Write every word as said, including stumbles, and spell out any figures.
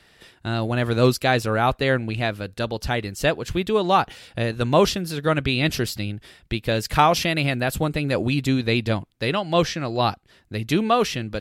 Uh, whenever those guys are out there and we have a double tight end set, which we do a lot. Uh, the motions are going to be interesting because Kyle Shanahan, that's one thing that we do, they don't. They don't motion a lot. They do motion, but